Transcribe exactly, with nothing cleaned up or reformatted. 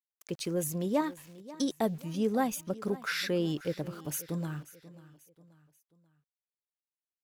Вскочила змея и обвилась вокруг шеи этого хвостуна.